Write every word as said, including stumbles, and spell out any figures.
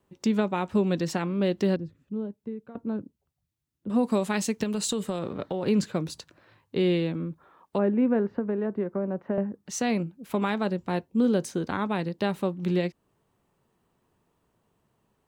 de var bare på med det samme med det her. Det er godt, når H K var faktisk ikke dem, der stod for overenskomst. Øhm, og alligevel så vælger de at gå ind og tage sagen. For mig var det bare et midlertidigt arbejde, derfor ville jeg ikke